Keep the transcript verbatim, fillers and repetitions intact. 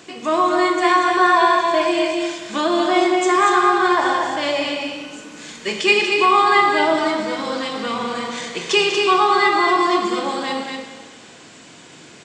Rolling down my face, rolling down my face. They keep rolling, rolling, rolling, rolling. They keep rolling, rolling, rolling.